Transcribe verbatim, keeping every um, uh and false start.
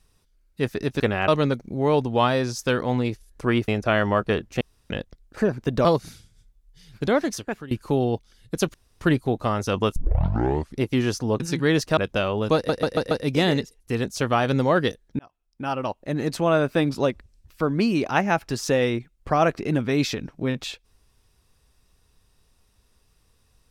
If if it's an ad in the world, why is there only three the entire market changing it? the dog. Oh, the Dartrix are pretty cool. It's a pretty cool concept. Let's if you just look, it's the greatest cabinet though. But, but, but, but again, it didn't survive in the market. No, not at all. And it's one of the things. Like for me, I have to say product innovation, which